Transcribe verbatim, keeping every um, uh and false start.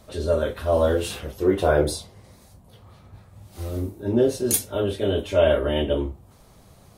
which is other colors, or three times. Um, and this is, I'm just going to try at random.